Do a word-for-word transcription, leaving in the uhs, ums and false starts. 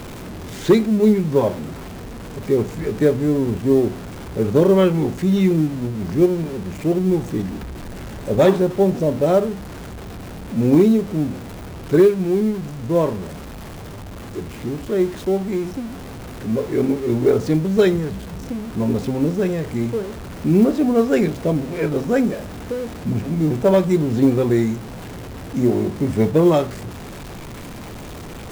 cinco moinhos de dorme. Até o, até o meu, as dormas do meu filho e o, o soro do meu filho. Abaixo da Ponte Santaro, moinho com três moinhos de dorme. Eu disse, eu sei que sou aqui. Eu, eu, eu era sempre zenhas. Não nascemos na zenha aqui. Foi. Não nascemos na zenha, estamos, é da zenha. Mas eu estava aqui vizinhos ali e eu, eu fui para lá.